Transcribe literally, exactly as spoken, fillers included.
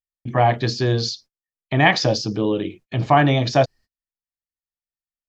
practices and accessibility and finding access